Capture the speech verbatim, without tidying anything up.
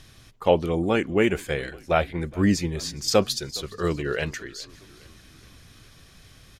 called it a lightweight affair lacking the breeziness and substance of earlier entries.